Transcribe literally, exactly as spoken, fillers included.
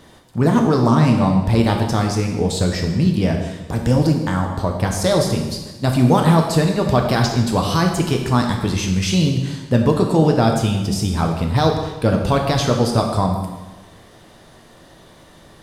without relying on paid advertising or social media by building out podcast sales teams. Now, if you want help turning your podcast into a high-ticket client acquisition machine, then book a call with our team to see how we can help. Go to podcast rebels dot com